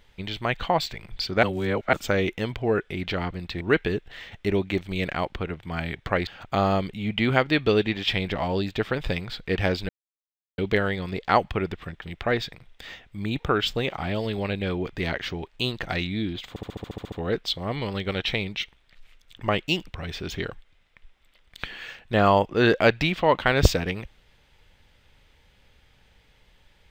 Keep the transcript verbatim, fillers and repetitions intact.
changes my costing. So that way, let's say import a job into Ripit, it'll give me an output of my price. Um, you do have the ability to change all these different things. It has no no bearing on the output of the print me pricing. Me personally, I only want to know what the actual ink I used for, for, for it, so I'm only going to change my ink prices here. Now, a default kind of setting